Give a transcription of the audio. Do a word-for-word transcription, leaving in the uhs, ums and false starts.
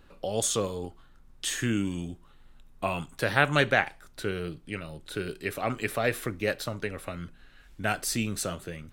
also to um, to have my back. To, you know, to if I'm if I forget something or if I'm not seeing something,